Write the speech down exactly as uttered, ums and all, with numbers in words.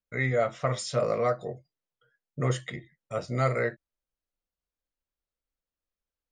Herria farsa delako, noski, Aznarrek